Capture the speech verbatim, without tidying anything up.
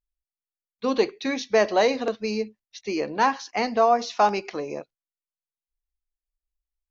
Doe't ik thús bedlegerich wie, stie er nachts en deis foar my klear.